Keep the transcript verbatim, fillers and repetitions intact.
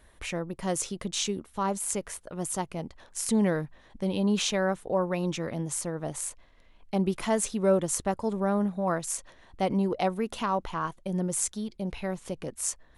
because he could shoot five-sixths of a second sooner than any sheriff or ranger in the service, and because he rode a speckled roan horse that knew every cow path in the mesquite and pear thickets,